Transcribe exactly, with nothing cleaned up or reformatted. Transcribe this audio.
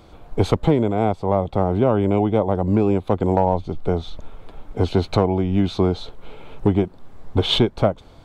it's a pain in the ass a lot of times. You already know we got like a million fucking laws that that's it's just totally useless. We get the shit tax